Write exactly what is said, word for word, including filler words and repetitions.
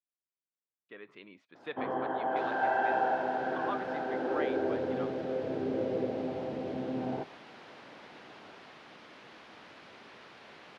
get into any specifics, but do you feel like it's been obviously it's been great, but you know.